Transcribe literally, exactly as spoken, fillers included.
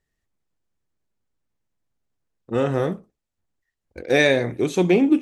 Aham. É, eu sou bem do